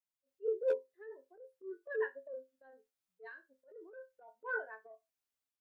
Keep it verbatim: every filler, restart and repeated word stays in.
କିନ୍ତୁ ଉଠାଣ ଉପରେ ଶୁଳ୍କ ଲାଗୁ କରୁଥିବାରୁ ବ୍ୟାଙ୍କ ଉପରେ ମୋର ପ୍ରବଳ ରାଗ।